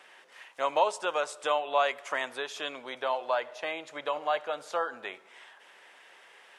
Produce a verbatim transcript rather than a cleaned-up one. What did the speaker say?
You know, most of us don't like transition. We don't like change. We don't like uncertainty.